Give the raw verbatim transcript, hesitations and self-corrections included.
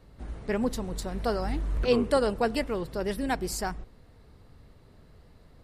Pero mucho, mucho, en todo, ¿eh? En todo, en cualquier producto, desde una pizza.